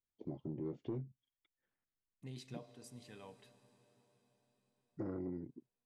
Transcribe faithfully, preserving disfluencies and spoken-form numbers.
machen dürfte. Nee, ich glaube, das ist nicht erlaubt. Ähm,